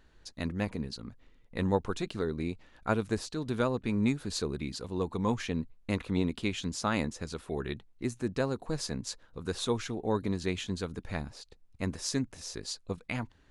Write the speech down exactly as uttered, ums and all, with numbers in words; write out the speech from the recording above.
and mechanism, and more particularly out of the still developing new facilities of locomotion and communication science has afforded, is the deliquescence of the social organizations of the past and the synthesis of amp